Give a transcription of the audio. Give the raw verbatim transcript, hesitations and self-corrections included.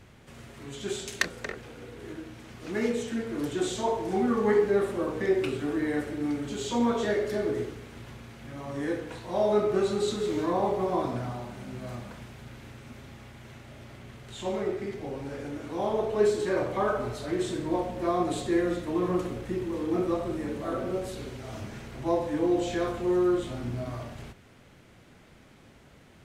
It was just, the main street, there was just so, when we were waiting there for our papers every afternoon, there was just so much activity. You know, they had all the businesses and they're all gone now. And, uh, so many people, and, the, and all the places had apartments. I used to go up and down the stairs delivering to the people that lived up in the apartments, and uh, above the old Schefflers, and uh,